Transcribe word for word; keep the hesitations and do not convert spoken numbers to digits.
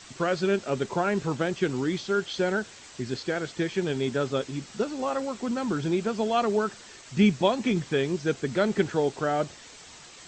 president of the Crime Prevention Research Center. He's a statistician, and he does a he does a lot of work with numbers, and he does a lot of work debunking things that the gun control crowd